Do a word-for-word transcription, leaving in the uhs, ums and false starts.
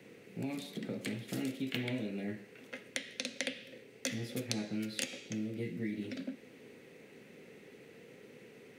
Lost a couple. Trying to keep them all in there. And that's what happens when you get greedy.